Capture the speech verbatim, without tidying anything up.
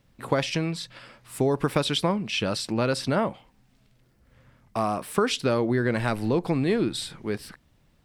questions for Professor Sloan, just let us know. Uh, first, though, we're going to have local news with